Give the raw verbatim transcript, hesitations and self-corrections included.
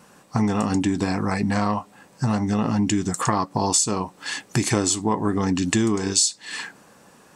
I'm going to undo that right now, and I'm going to undo the crop also, because what we're going to do is